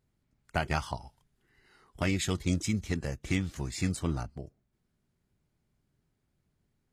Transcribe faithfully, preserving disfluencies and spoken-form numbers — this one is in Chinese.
大家好，欢迎收听今天的天府新村栏目。